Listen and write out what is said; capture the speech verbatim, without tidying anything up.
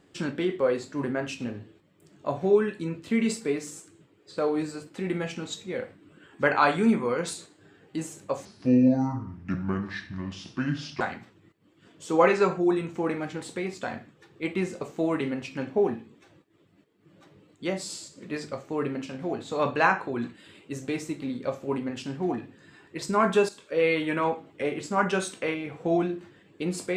paper is two-dimensional. A hole in three D space so is a three-dimensional sphere. But our universe is a four-dimensional space-time. So what is a hole in four-dimensional space-time? It is a four-dimensional hole. Yes, it is a four-dimensional hole. So a black hole is basically a four-dimensional hole. It's not just a, you know, a, it's not just a hole in space.